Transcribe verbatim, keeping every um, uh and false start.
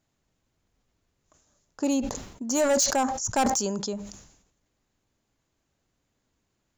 крид девочка с картинки